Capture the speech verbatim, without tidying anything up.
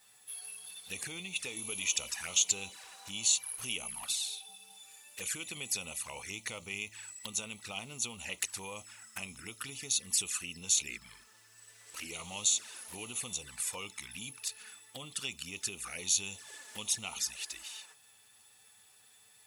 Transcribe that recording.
Der König, der über die Stadt herrschte, hieß Priamos. Er führte mit seiner Frau Hekabe und seinem kleinen Sohn Hektor ein glückliches und zufriedenes Leben. Priamos wurde von seinem Volk geliebt und regierte weise und nachsichtig.